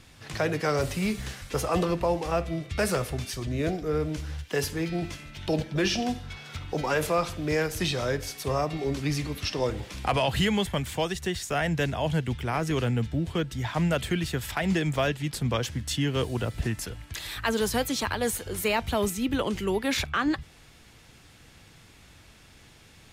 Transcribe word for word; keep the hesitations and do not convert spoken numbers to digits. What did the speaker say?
Keine Garantie, dass andere Baumarten besser funktionieren. Ähm, deswegen bunt mischen, um einfach mehr Sicherheit zu haben und Risiko zu streuen. Aber auch hier muss man vorsichtig sein, denn auch eine Douglasie oder eine Buche, die haben natürliche Feinde im Wald, wie zum Beispiel Tiere oder Pilze. Also das hört sich ja alles sehr plausibel und logisch an.